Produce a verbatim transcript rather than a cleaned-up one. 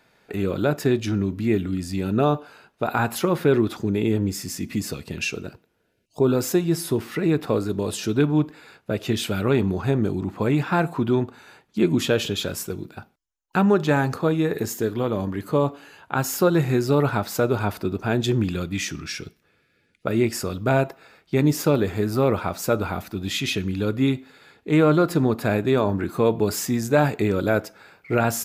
ایالت جنوبی لوئیزیانا و اطراف رودخونه میسیسیپی ساکن شدند. خلاصه یه سفره تازه باز شده بود و کشورهای مهم اروپایی هر کدوم یه گوشش نشسته بودن. اما جنگ‌های استقلال آمریکا از سال هزار و هفتصد و هفتاد و پنج میلادی شروع شد و یک سال بعد یعنی سال هزار و هفتصد و هفتاد و شش میلادی ایالات متحده آمریکا با سیزده ایالت رسما